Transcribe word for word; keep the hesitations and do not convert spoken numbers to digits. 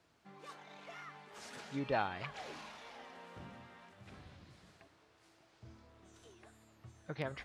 You die. Okay, I'm